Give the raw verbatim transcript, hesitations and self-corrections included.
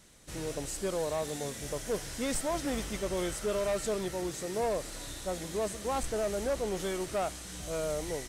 Ну, там, с первого раза может не так. Ну, есть сложные витки, которые с первого раза все равно не получится, но как бы глаз, глаз когда намет, он уже и рука, э, ну,